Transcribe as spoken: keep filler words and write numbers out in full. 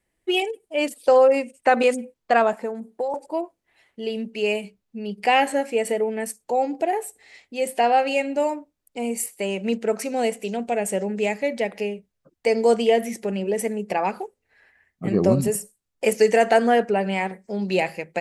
Bien, estoy, también trabajé un poco, limpié mi casa, fui a hacer unas compras y estaba viendo este mi próximo destino para hacer un viaje, ya que tengo días disponibles en mi trabajo. Ah, qué bueno. Entonces, estoy tratando de planear un viaje.